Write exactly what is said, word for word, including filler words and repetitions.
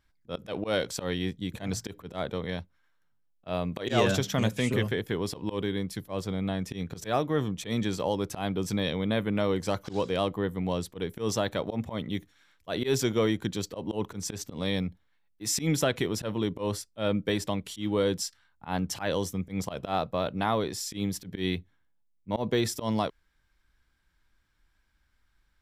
that, that works, or you, you kind of stick with that, don't you? Um, but yeah, yeah, I was just trying yeah, to think sure. if, if it was uploaded in two thousand nineteen, because the algorithm changes all the time, doesn't it? And we never know exactly what the algorithm was, but it feels like at one point, you, like years ago, you could just upload consistently, and it seems like it was heavily both, um, based on keywords and titles and things like that, but now it seems to be more based on like